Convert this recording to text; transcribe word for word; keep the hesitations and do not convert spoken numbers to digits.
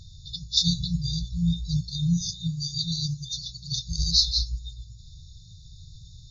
Su trabajo continúa con ella en muchos otros países.